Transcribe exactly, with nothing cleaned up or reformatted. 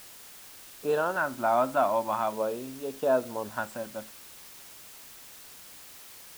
ایران از لحاظ آب و هوایی یکی از منحصر به